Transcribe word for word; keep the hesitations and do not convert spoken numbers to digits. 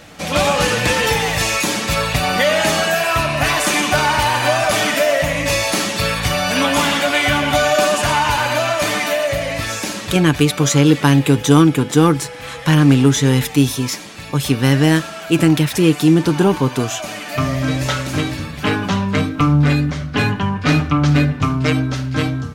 Και να πεις πως έλειπαν και ο Τζον και ο Τζόρτζ, παραμιλούσε ο Ευτύχης. Όχι βέβαια, ήταν και αυτοί εκεί με τον τρόπο τους.